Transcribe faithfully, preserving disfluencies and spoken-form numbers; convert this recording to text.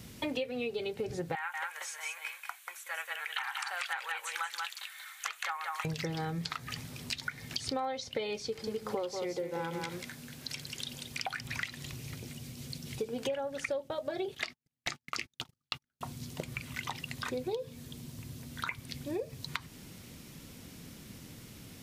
And giving your guinea pigs a bath in the sink instead of in a bathtub, that way it's less like daunting for them. Smaller space, you can be closer to them. Did we get all the soap out, buddy? Did we? Hmm?